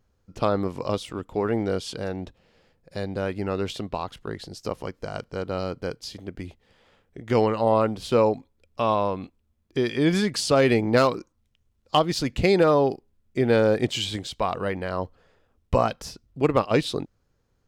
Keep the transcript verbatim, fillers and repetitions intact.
time of us recording this, and and uh, you know, there's some box breaks and stuff like that that uh, that seem to be going on. So um, it, it is exciting. Now, obviously, Kano in an interesting spot right now, but what about Iceland?